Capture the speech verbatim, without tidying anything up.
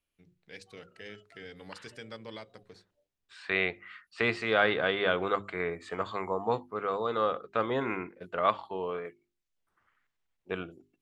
esto, que, que nomás te estén dando lata, pues. Sí, sí, sí, hay, hay algunos que se enojan con vos, pero bueno, también el trabajo de, del,